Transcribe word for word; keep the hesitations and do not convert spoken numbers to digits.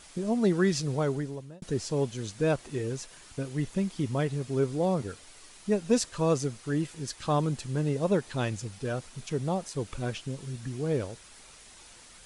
The only reason why we lament a soldier's death is that we think he might have lived longer. Yet this cause of grief is common to many other kinds of death which are not so passionately bewailed.